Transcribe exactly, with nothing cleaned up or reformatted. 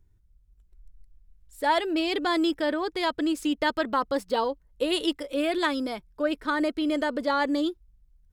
Sir, मेह्‌रबानी करो ते अपनी सीटा पर बापस जाओ। एह् इक एयरलाइन ऐ, कोई खाने पीने दा बजार नेईं!